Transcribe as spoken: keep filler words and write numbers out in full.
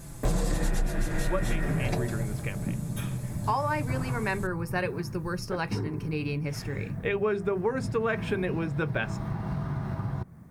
What made you angry during this campaign? All I really remember was that it was the worst election in Canadian history. It was the worst election. It was the best.